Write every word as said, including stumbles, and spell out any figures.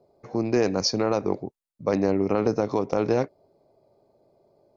Erakunde nazionala dugu, baina lurraldeetako taldeak...